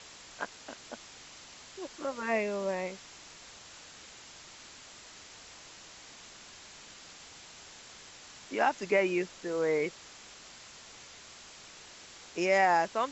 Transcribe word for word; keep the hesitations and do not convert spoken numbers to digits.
Bye bye, bye bye. You have to get used to it. Yeah, some